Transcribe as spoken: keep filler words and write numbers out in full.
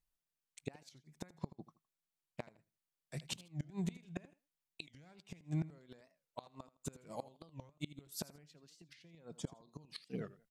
gerçeklikten kopuk. Yani e, kendinin değil de ideal kendini böyle anlattığı, ondan iyi göstermeye çalıştığı bir şey yaratıyor, algı oluşturuyor.